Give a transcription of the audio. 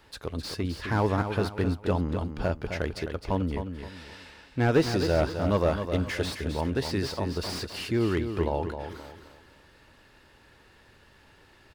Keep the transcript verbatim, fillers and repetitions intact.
and see how that has been done and perpetrated upon you. Now this is a, another interesting one. This is on the Securi blog.